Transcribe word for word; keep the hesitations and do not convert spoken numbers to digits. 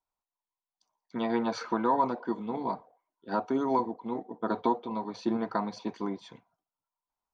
Княгиня схвильовано кивнула й Гатило гукнув у перетоптану весільниками світлицю.